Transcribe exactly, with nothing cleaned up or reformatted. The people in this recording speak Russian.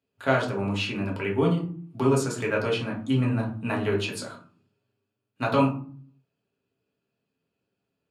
каждого мужчины на полигоне было сосредоточено именно на летчицах. На том,